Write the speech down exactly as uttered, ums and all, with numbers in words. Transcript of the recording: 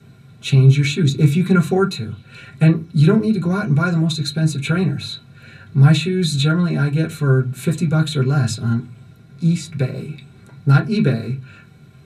change your shoes if you can afford to. And you don't need to go out and buy the most expensive trainers. My shoes generally I get for fifty bucks or less on East Bay, not eBay,